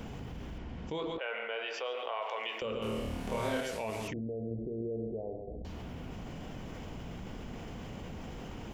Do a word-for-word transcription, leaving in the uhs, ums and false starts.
Food and medicine are permitted, perhaps on humanitarian grounds.